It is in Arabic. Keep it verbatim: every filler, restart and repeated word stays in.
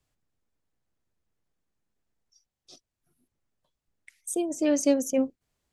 سيو سيو سيو سيو.